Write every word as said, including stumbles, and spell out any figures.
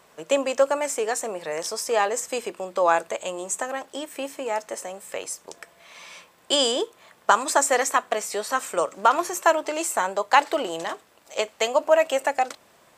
Y te invito a que me sigas en mis redes sociales, fifi punto arte en Instagram y Fifi Artes en Facebook. Y vamos a hacer esta preciosa flor. Vamos a estar utilizando cartulina. Eh, tengo por aquí esta cartulina